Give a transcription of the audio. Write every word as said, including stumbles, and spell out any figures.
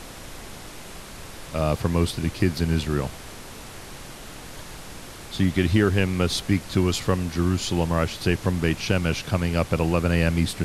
uh, for most of the kids in Israel. So you could hear him uh, speak to us from Jerusalem, or I should say from Beit Shemesh, coming up at eleven a m Eastern